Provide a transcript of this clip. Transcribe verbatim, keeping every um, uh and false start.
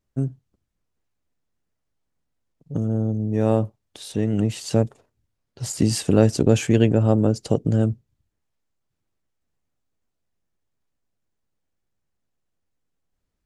Ähm, ja, deswegen ich sag, dass die es vielleicht sogar schwieriger haben als Tottenham.